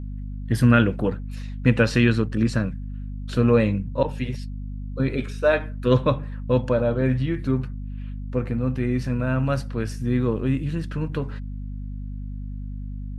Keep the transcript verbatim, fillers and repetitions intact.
Es una locura. Mientras ellos lo utilizan solo en Office, o- exacto, o para ver YouTube, porque no utilizan nada más, pues digo, oye, yo les pregunto,